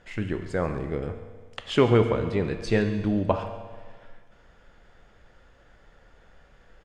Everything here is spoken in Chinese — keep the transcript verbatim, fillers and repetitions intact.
是有这样的一个社会环境的监督吧。